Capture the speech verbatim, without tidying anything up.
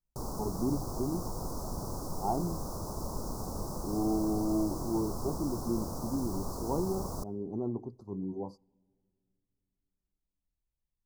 هديله عن واخواتي الاثنين الكبير والصغير، يعني انا اللي كنت في الوسط.